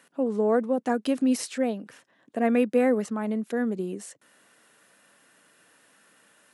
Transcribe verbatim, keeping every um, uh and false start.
O Lord, wilt thou give me strength, that I may bear with mine infirmities?